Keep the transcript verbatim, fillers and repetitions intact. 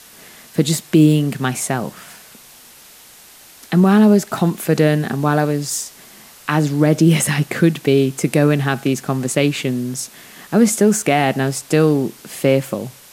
for just being myself. And while I was confident and while I was as ready as I could be to go and have these conversations, I was still scared and I was still fearful.